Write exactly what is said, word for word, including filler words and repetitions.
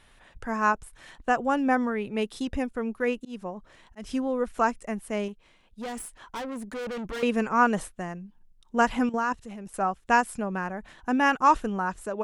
Perhaps that one memory may keep him from great evil, and he will reflect and say, "Yes, I was good and brave and honest then." Let him laugh to himself, that's no matter. A man often laughs at what